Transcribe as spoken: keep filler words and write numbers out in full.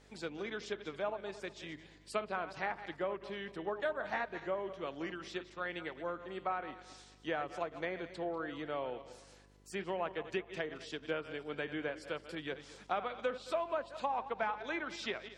and leadership developments that you sometimes have to go to to work. Ever had to go to a leadership training at work? Anybody? Yeah, it's like mandatory, you know. Seems more like a dictatorship, doesn't it, when they do that stuff to you? Uh, but there's so much talk about leadership.